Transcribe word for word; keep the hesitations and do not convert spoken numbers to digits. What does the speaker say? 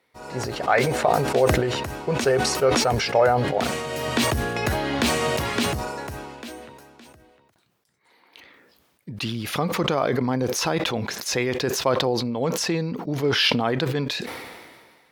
die sich eigenverantwortlich und selbstwirksam steuern wollen. Die Frankfurter Allgemeine Zeitung zählte zweitausendneunzehn Uwe Schneidewind